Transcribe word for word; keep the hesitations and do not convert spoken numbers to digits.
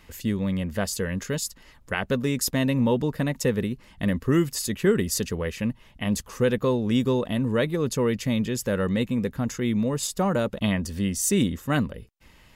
fueling investor interest, rapidly expanding mobile connectivity, an improved security situation, and critical legal and regulatory changes that are making the country more startup and V C friendly.